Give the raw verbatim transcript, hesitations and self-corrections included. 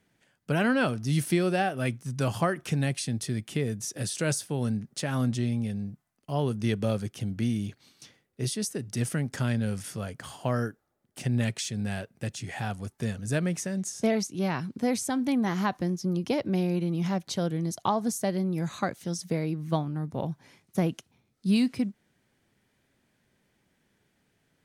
But I don't know. Do you feel that? Like the heart connection to the kids, as stressful and challenging and all of the above it can be, it's just a different kind of like heart connection that that you have with them. Does that make sense? There's yeah, there's something that happens when you get married and you have children is all of a sudden your heart feels very vulnerable. It's like you could